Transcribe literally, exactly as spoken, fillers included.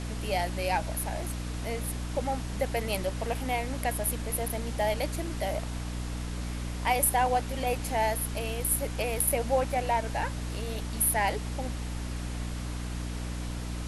cantidad de agua, ¿sabes? Es como dependiendo. Por lo general en mi casa siempre se hace mitad de leche, mitad de agua. A esta agua tú le echas eh, ce eh, cebolla larga y, y sal, como